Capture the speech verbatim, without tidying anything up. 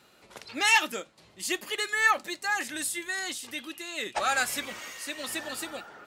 Merde! J'ai pris le mur! Putain, je le suivais! Je suis dégoûté! Voilà, c'est bon, c'est bon, c'est bon, c'est bon!